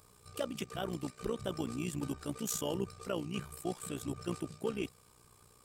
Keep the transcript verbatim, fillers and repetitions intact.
que abdicaram do protagonismo do canto solo para unir forças no canto coletivo.